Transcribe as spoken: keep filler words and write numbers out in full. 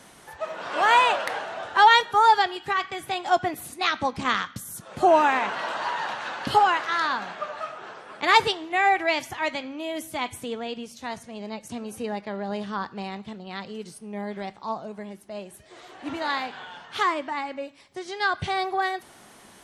What? Oh, I'm full of them. You crack this thing open, Snapple caps. Pour. Pour out. And I think nerd riffs are the new sexy. Ladies, trust me, the next time you see like a really hot man coming at you, just nerd riff all over his face. You'd be like, "Hi, baby. Did you know penguins